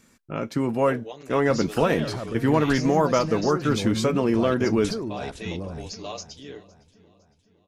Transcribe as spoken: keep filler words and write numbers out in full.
uh, to avoid going up in flames. If you want to read more about the workers who suddenly learned it was last year.